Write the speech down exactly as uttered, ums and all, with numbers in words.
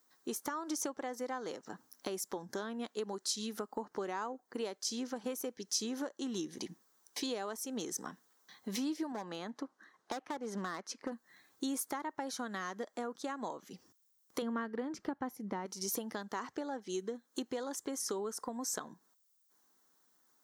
Está onde seu prazer a leva. É espontânea, emotiva, corporal, criativa, receptiva e livre. Fiel a si mesma. Vive o momento, é carismática e estar apaixonada é o que a move. Tem uma grande capacidade de se encantar pela vida e pelas pessoas como são.